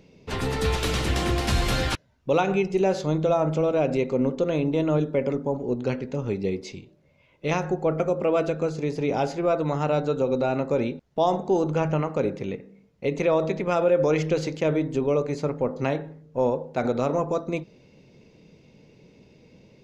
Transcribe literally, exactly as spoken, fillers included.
बलांगीर जिला सईंतला अंचल आज एक नूतन इंडियन ऑयल पेट्रोल पंप उद्घाटित हो जाइछि। एहाकु कटक प्रवाचक श्री श्री आशीर्वाद महाराज योगदान करी पंप को उद्घाटन करथिले। एथिरे अतिथि भाव में वरिष्ठ शिक्षाविद जुगल किशोर पट्टनायक और तांको धर्मपत्नी